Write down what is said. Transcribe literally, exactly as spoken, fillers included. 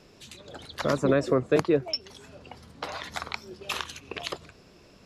That's a nice one. Thank you.